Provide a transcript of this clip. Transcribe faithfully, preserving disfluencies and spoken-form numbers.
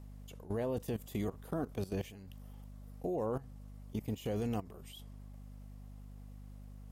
relative to your current position, or you can show the numbers.